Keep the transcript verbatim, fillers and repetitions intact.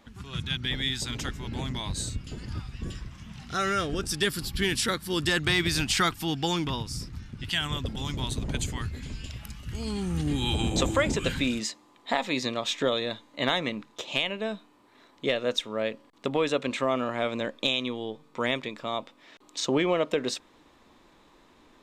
Full of dead babies and a truck full of bowling balls. I don't know. What's the difference between a truck full of dead babies and a truck full of bowling balls? You can't unload the bowling balls with a pitchfork. Ooh. So Frank's at the Fees. Haffy's in Australia, and I'm in Canada? Yeah, that's right. The boys up in Toronto are having their annual Brampton comp. So we went up there to